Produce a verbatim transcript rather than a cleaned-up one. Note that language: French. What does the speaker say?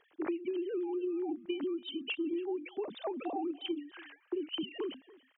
Bébé numéro trois cent quarante-six, le système